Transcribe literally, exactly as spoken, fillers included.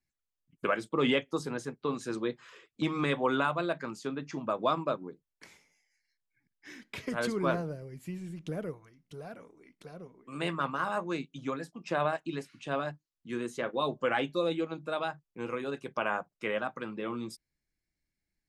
de varios proyectos en ese entonces, güey, y me volaba la canción de Chumbawamba, güey. Qué chulada, güey. Sí, sí, sí, claro, güey. Claro, güey, claro, güey. Me mamaba, güey. Y yo la escuchaba y la escuchaba. Y yo decía, wow, pero ahí todavía yo no entraba en el rollo de que para querer aprender un instrumento